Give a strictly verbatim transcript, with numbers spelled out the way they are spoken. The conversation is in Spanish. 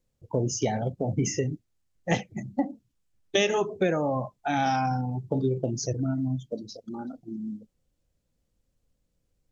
codiciado, como dicen. Pero, pero, ah, convivo con mis hermanos, con mis hermanos, y